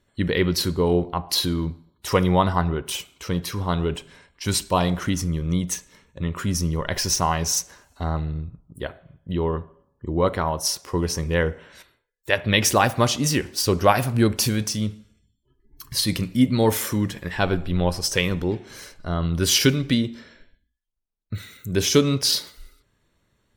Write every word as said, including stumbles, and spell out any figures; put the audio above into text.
you'll be able to go up to twenty-one hundred, twenty-two hundred just by increasing your NEAT and increasing your exercise, um, yeah, your your workouts, progressing there. That makes life much easier. So drive up your activity so you can eat more food and have it be more sustainable. Um, this shouldn't be, this shouldn't